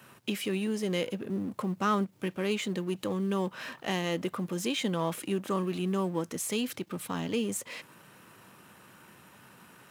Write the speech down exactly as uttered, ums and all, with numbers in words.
if you're using a, a compound preparation that we don't know uh, the composition of, you don't really know what the safety profile is.